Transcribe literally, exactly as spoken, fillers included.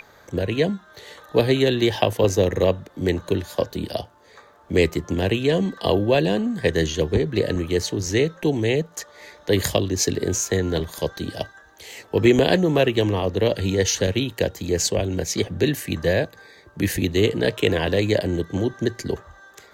مريم، وهي اللي حفظ الرب من كل خطيئة. ماتت مريم أولا، هذا الجواب، لأنه يسوع ذاته مات تيخلص الإنسان من الخطيئة. وبما أن مريم العذراء هي شريكة يسوع المسيح بالفداء، بفدائنا كان عليها أن تموت مثله.